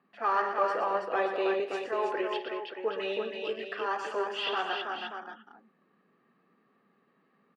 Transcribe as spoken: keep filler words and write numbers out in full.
Tron was owned by David Strobridge, who named it Castle Shanahan.